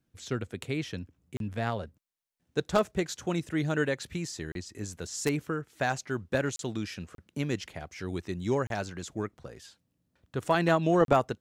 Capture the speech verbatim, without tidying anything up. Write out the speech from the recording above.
certification invalid. The ToughPix twenty-three hundred X P series is the safer, faster, better solution for image capture within your hazardous workplace. To find out more about the